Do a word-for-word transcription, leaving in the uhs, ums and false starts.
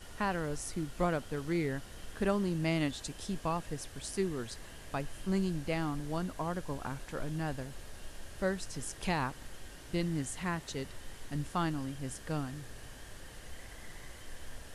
Hatteras, who brought up the rear, could only manage to keep off his pursuers by flinging down one article after another. First his cap, then his hatchet, and finally his gun.